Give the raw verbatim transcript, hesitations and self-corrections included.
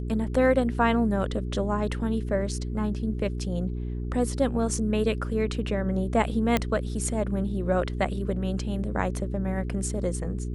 In a third and final note of July twenty-first, nineteen fifteen, President Wilson made it clear to Germany that he meant what he said when he wrote that he would maintain the rights of American citizens.